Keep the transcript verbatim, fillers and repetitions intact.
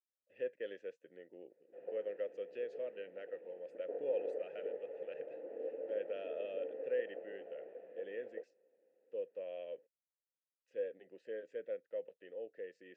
hetkellisesti niin kuin koitan katsoa James Hardenin näkökulmasta ja puolustaa hänen tota, näitä, näitä uh, trade-pyyntöjä. Eli ensiksi tota, se, niin kuin se, se, että nyt kaupattiin O K C:stä